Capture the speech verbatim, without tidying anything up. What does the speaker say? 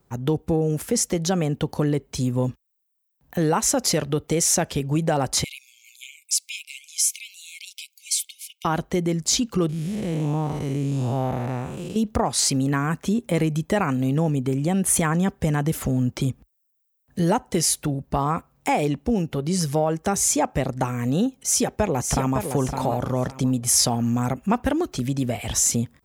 dopo un festeggiamento collettivo. La sacerdotessa che guida la cerimonia spiega agli stranieri che questo fa parte del ciclo di... I prossimi nati erediteranno i nomi degli anziani appena defunti. La Testupa è il punto di svolta sia per Dani sia per la sia trama per folk horror di Midsommar, ma per motivi diversi.